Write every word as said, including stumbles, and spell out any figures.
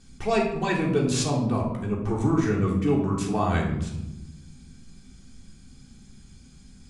Plight might have been summed up in a perversion of Gilbert's lines.